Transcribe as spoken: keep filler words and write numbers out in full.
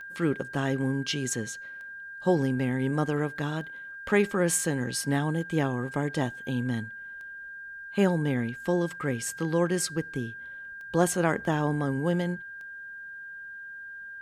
fruit of thy womb, Jesus. Holy Mary, Mother of God, pray for us sinners, now and at the hour of our death. Amen. Hail Mary, full of grace, the Lord is with thee. Blessed art thou among women,